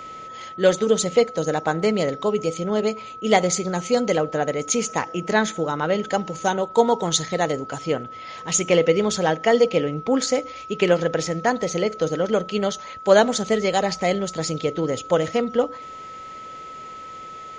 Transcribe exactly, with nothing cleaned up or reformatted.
Los duros efectos de la pandemia del COVID diecinueve y la designación de la ultraderechista y tránsfuga Mabel Campuzano como consejera de Educación. Así que le pedimos al alcalde que lo impulse y que los representantes electos de los lorquinos podamos hacer llegar hasta él nuestras inquietudes. Por ejemplo,